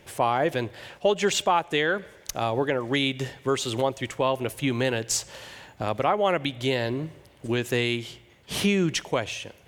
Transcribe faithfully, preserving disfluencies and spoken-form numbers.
five. And hold your spot there. Uh, we're going to read verses one through twelve in a few minutes. Uh, but I want to begin with a huge question.